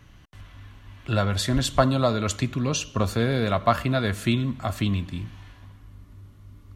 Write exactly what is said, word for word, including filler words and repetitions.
La versión española de los títulos procede de la página de Film Affinity.